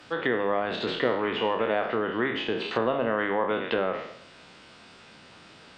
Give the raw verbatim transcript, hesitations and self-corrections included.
circularized Discovery's orbit after it reached its preliminary orbit uh,